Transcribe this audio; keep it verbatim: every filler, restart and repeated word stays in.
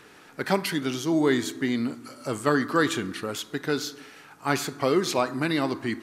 A country that has always been of very great interest because I suppose, like many other people